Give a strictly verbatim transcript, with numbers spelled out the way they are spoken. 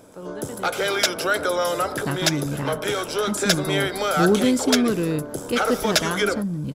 나갑니다. 모든 식물을 깨끗하다 하셨느니라.